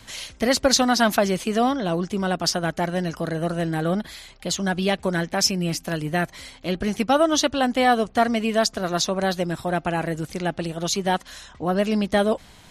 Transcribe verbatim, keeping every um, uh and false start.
Tres personas han fallecido, la última la pasada tarde en el corredor del Nalón, que es una vía con alta siniestralidad. El Principado no se plantea adoptar medidas tras las obras de mejora para reducir la peligrosidad o haber limitado